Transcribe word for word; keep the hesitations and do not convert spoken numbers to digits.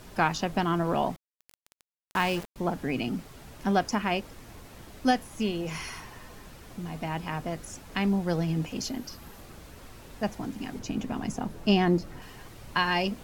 Gosh, I've been on a roll. I love reading. I love to hike. Let's see. My bad habits. I'm really impatient. That's one thing I would change about myself. And I